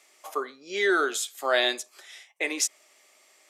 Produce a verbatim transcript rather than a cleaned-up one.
for years, friends, and he's